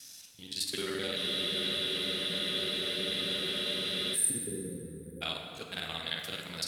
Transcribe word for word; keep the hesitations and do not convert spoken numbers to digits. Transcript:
You just do it real out, put that on there, click on this